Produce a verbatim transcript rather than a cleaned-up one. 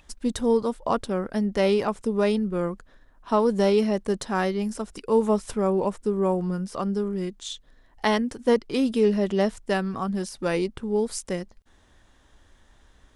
We told of Otter and they of the Wainburg, how they had the tidings of the overthrow of the Romans on the ridge, and that Egil had left them on his way to Wulfstead.